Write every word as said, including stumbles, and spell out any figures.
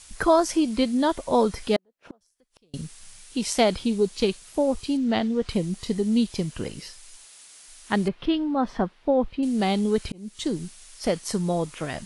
Because he did not altogether trust the king, he said he would take fourteen men with him to the meeting place. And the king must have fourteen men with him too, said Sir Modred.